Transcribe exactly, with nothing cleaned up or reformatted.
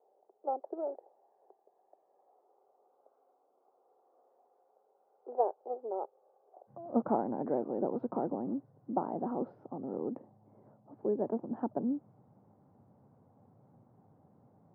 onto the road. That was not a car in our driveway. That was a car going by the house on the road. Hopefully that doesn't happen.